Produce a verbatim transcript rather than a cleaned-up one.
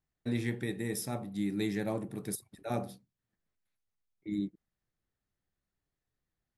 L G P D, sabe, de Lei Geral de Proteção de Dados. E